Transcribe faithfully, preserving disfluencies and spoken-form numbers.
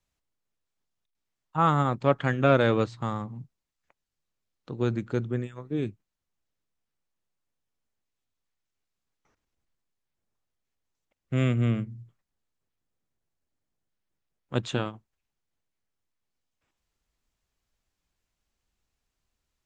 हाँ हाँ, थोड़ा ठंडा रहे बस, हाँ। तो कोई दिक्कत भी नहीं होगी। हम्म हम्म। अच्छा।